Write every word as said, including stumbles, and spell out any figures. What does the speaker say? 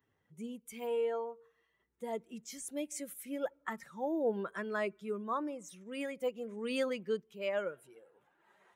detail that it just makes you feel at home and like your mommy is really taking really good care of you.